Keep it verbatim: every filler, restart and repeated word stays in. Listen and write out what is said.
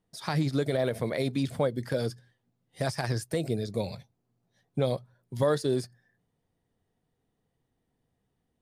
That's how he's looking at it from A B's point, because that's how his thinking is going. You know, versus